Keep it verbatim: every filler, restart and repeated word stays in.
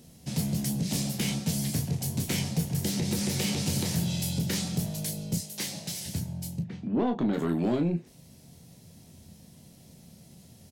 Welcome, everyone.